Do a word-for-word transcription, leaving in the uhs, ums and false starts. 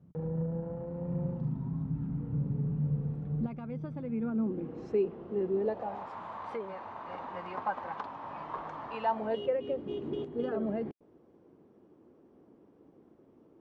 La cabeza se le viró al hombre. Sí, le dio la cabeza. Sí, le, le dio para atrás. Y la mujer quiere que... Mira, la mujer